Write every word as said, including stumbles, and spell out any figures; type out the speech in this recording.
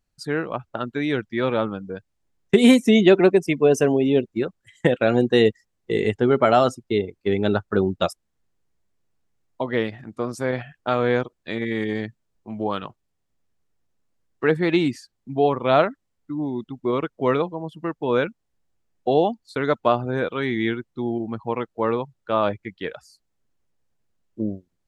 Ser bastante divertido realmente. Sí, sí, yo creo que sí puede ser muy divertido. Realmente eh, estoy preparado, así que que vengan las preguntas. Ok, entonces, a ver, eh, bueno, ¿preferís borrar tu, tu peor recuerdo como superpoder o ser capaz de revivir tu mejor recuerdo cada vez que quieras?